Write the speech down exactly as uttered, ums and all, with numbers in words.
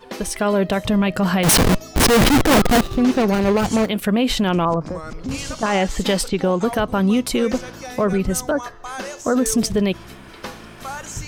the scholar Doctor Michael Heiser. So if you've got questions or want a lot more information on all of this, I suggest you go look up on YouTube, or read his book, or listen to the Naked